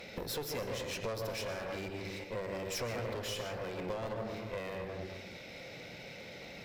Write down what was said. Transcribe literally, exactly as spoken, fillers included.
Szociális és gazdasági sajátosságaiban